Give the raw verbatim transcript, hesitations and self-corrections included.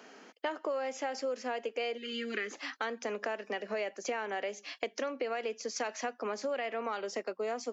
Lahkuv U S A suursaadik Elli juures Anton Gardner hoiatas jaanuaris, et Trumpi valitsus saaks hakkama suure rumalusega, kui asub